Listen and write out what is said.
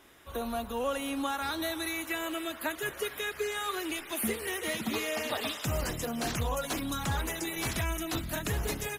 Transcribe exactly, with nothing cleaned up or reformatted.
तो मैं गोली मारांगे मेरी जान में खच के भी आवेंगे पसीने देखिए। तो मैं गोली मारांगे मेरी जान में खच के